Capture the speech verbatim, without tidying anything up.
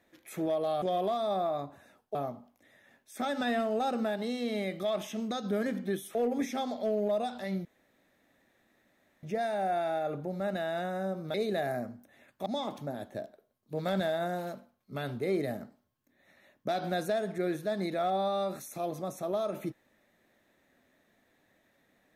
çuvala, çuvala. Saymayanlar məni qarşımda dönübdür, olmuşam onlara əngəl. Bu mənə deyiləm, qamat mətə, bu mənə mən deyiləm. Bədnəzər gözdən iraq, salma salar fit.